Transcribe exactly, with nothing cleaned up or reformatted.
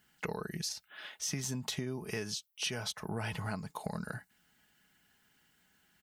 stories. Season two is just right around the corner.